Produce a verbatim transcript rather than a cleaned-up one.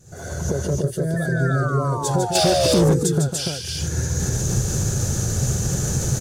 Felt the fan, I did not want to touch, even touch.